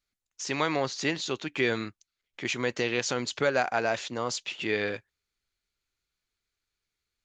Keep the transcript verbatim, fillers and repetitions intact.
c'est moins mon style, surtout que, que je m'intéresse un petit peu à la, à la finance, puis que